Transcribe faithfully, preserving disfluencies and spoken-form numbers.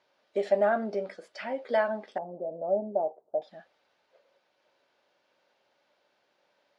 Wir vernahmen den kristallklaren Klang der neuen Lautsprecher.